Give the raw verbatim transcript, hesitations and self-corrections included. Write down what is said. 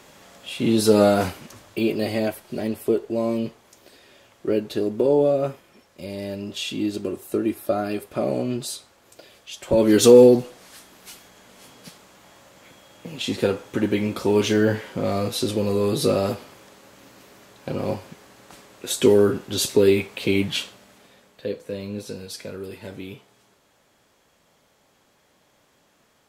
She's uh, eight and a half, nine foot long red-tailed boa, and she's about thirty-five pounds. She's twelve years old. And she's got a pretty big enclosure. Uh, this is one of those, uh, I don't know, store display cage type things, and it's got a really heavy